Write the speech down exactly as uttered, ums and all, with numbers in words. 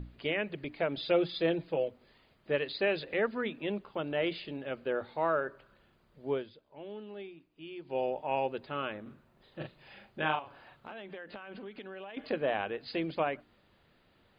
began to become so sinful that it says every inclination of their heart was only evil all the time. Now, I think there are times we can relate to that. It seems like